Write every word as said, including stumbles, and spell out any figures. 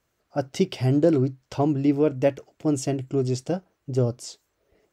A thick handle with thumb lever that opens and closes the jaws.